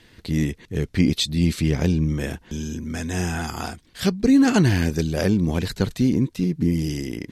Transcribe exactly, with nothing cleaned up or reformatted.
بي اتش دي في علم المناعة. خبرينا عن هذا العلم، وهل اخترتيه أنت